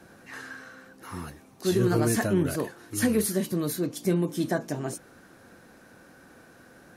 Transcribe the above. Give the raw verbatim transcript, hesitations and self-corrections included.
これでもなんかさ、うん、そう作業してた人のすごい起点も聞いたって話。